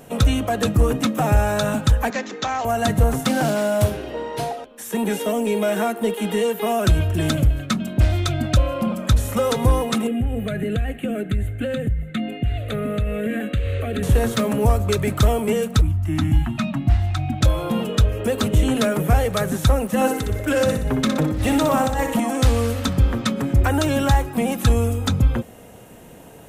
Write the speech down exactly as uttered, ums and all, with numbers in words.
Deeper they go deeper. I got the power like John Cena. Sing the song in my heart, make it there for the play. Slow mo with the move, I they like your display. Oh yeah, all the stress from work, baby, come make we day. Make we chill and vibe as the song just to play. You know I like you, I know you like me too.